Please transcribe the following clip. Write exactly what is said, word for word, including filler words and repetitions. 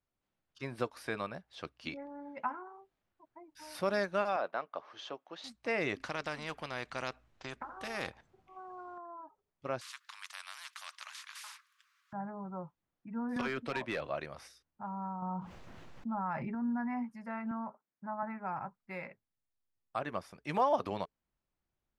金属製のね、食へ器。え、ああ、はいそはいはい。れがなんか腐食うんして体に良くないからって言っあて、あ、プラスチックみたいなのに変わったらしいです。なるほど。いろいろそういうトリと、ビアがあります。ああ、まあ、いろんなね、時代の流れがあって、ありますね。今はどうなの？